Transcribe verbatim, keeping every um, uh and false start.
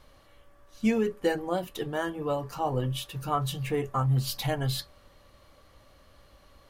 Hewitt then left Emmanuel College to concentrate on his tennis.